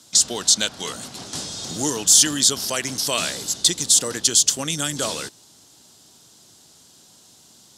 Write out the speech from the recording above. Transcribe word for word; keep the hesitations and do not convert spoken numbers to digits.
Sports Network. World Series of Fighting five. Tickets start at just twenty-nine dollars.